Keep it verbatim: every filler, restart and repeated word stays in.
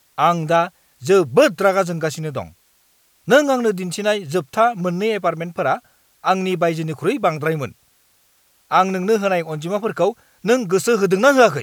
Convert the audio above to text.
आं दा जोबोद रागा जोंगासिनो दं! नों आंनो दिन्थिनाय जोबथा मोन्नै एपार्टमेन्टफोरा आंनि बायजोनिख्रुइ बांद्रायमोन। आं नोंनो होनाय अनजिमाफोरखौ नों गोसो होदोंना होआखै?